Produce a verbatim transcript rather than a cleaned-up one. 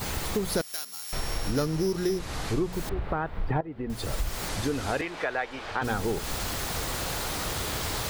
को सट्टामा लङ्गुरले रुखको पात झारिदिन्छ जुन हरिणका लागि खाना हो।